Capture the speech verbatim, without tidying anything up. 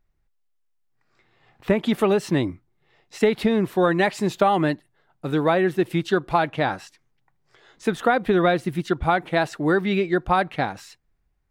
Thank you for listening. Stay tuned for our next installment of the Writers of the Future podcast. Subscribe to the Writers of the Future podcast wherever you get your podcasts.